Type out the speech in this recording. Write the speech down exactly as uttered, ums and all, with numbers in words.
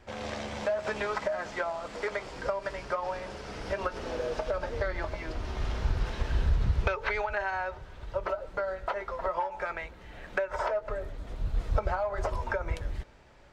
That's the newscast, y'all. They've been coming and going and looking at us from an aerial view. But we want to have a Blackburn Takeover homecoming that's separate from Howard's homecoming.